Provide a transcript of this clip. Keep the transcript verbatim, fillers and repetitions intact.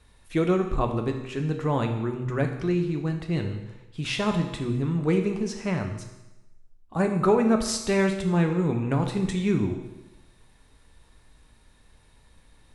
Fyodor Pavlovitch in the drawing-room directly he went in. He shouted to him, waving his hands, "I am going upstairs to my room, not into you."